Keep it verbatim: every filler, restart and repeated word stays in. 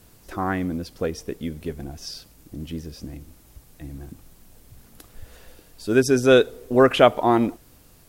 time and this place that you've given us. In Jesus' name, amen. So this is a workshop on